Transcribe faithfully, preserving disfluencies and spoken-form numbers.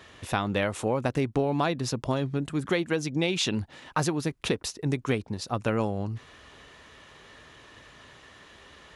I found, therefore, that they bore my disappointment with great resignation, as it was eclipsed in the greatness of their own.